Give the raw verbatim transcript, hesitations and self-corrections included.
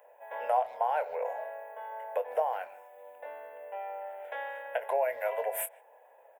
Not my will, but thine. And going a little f-